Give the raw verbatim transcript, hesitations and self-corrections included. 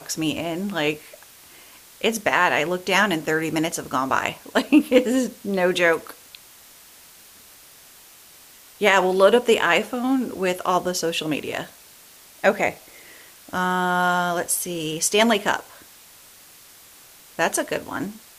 me in. Like, it's bad. I look down and thirty minutes have gone by. Like, it's no joke. Yeah, we'll load up the iPhone with all the social media. Okay. Uh, let's see. Stanley Cup. That's a good one.